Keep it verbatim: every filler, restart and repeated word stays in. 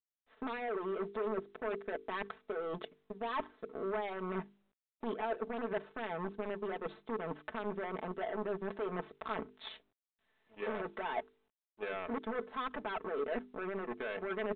Smiley is doing his portrait backstage, that's when the uh, one of the friends, one of the other students, comes in and, and does the famous punch yeah. in the gut. Yeah. Which we'll talk about later. We're gonna okay. we're gonna